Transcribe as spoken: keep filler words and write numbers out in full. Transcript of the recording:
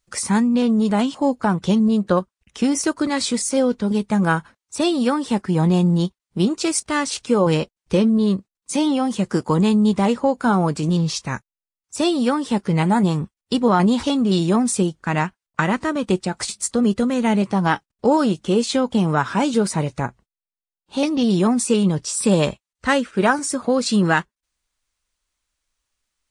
さんねんに大法官兼任と急速な出世を遂げたが、せんよんひゃくよねんにウィンチェスター司教へ転任、せんよんひゃくごねんに大法官を辞任した。せんよんひゃくななねん、イボ兄ヘンリーよんせいから改めて嫡出と認められたが、王位継承権は排除された。ヘンリーよんせいの治世、対フランス方針は、